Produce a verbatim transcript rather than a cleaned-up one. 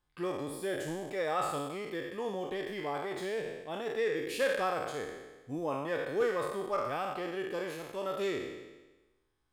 એટલો ગુસ્સે છું કે આ સંગીત એટલું મોટેથી વાગે છે અને તે વિક્ષેપકારક છે. હું અન્ય કોઈ વસ્તુ પર ધ્યાન કેન્દ્રિત કરી શકતો નથી.